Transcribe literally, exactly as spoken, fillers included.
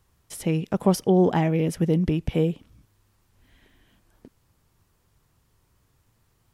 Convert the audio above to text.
across all areas within B P.